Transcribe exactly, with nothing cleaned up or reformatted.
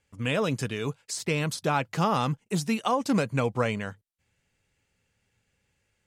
Mailing to do, Stamps dot com is the ultimate no-brainer.